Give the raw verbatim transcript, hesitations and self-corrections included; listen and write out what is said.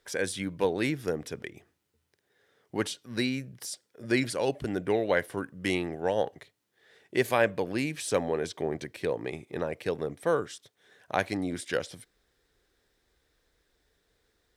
as you believe them to be, which leads leaves open the doorway for being wrong. If I believe someone is going to kill me and I kill them first, I can use justification.